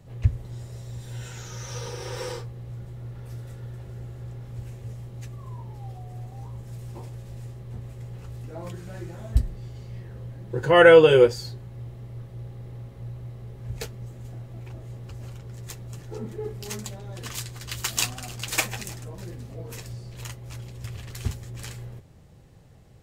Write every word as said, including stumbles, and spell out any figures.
Ricardo Lewis.